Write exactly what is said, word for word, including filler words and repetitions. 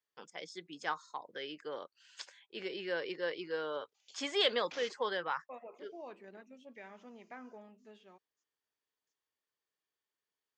才是比较好的一个一个一个一个一个，其实也没有对错，对吧？呃，不过我觉得就是比方说你办公的时候。